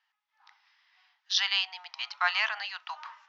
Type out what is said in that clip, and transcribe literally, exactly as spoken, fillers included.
желейный медведь валера на ютуб.